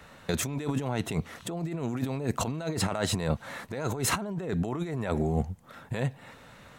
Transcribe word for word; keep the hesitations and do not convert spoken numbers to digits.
중대부중 화이팅. 쫑디는 우리 동네 겁나게 잘하시네요. 내가 거기 사는데 모르겠냐고. 예?